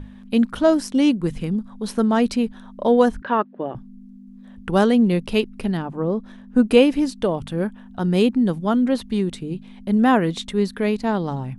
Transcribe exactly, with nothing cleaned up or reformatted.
In close league with him was the mighty Oweth Kakwa, dwelling near Cape Canaveral, who gave his daughter, a maiden of wondrous beauty, in marriage to his great ally.